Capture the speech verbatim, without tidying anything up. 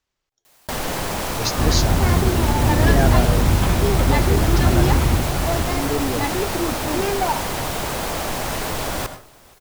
Destreza.